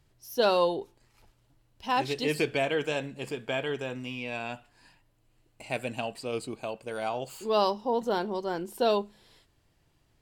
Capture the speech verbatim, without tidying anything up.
So, Patch... Is it, dis- is it better than, is it better than the, uh, heaven helps those who help their elf? Well, hold on, hold on. So,